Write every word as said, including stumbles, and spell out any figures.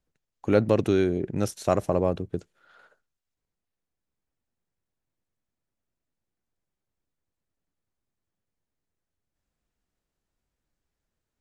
كليات برضو الناس تتعرف على بعض وكده.